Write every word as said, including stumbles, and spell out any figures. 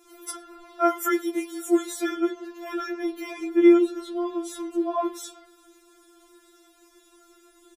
I'm Freaky Dicky forty-seven, and I make gaming videos as well as some vlogs.